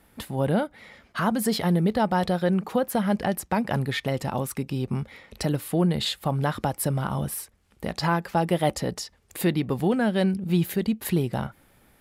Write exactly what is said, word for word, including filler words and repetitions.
wurde, habe sich eine Mitarbeiterin kurzerhand als Bankangestellte ausgegeben, telefonisch vom Nachbarzimmer aus. Der Tag war gerettet, für die Bewohnerin wie für die Pfleger.